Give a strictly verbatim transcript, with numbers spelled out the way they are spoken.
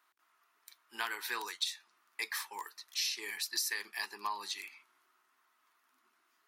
Another village, Ickford, shares the same etymology.